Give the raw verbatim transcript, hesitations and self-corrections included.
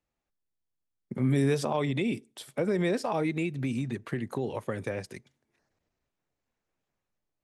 I mean, that's all you need. I mean, that's all you need to be either pretty cool or fantastic.